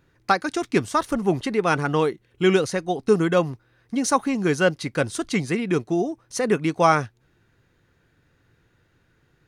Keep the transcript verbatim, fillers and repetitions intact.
Tại các chốt kiểm soát phân vùng trên địa bàn Hà Nội, lưu lượng xe cộ tương đối đông, nhưng sau khi người dân chỉ cần xuất trình giấy đi đường cũ sẽ được đi qua.